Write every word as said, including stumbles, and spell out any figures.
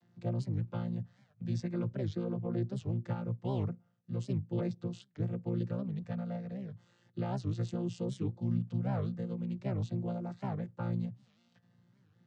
caros en España. Dice que los precios de los boletos son caros por los impuestos que República Dominicana le agrega. La Asociación Sociocultural de Dominicanos en Guadalajara, España,